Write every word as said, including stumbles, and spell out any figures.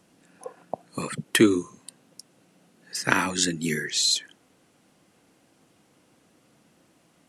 of two thousand years.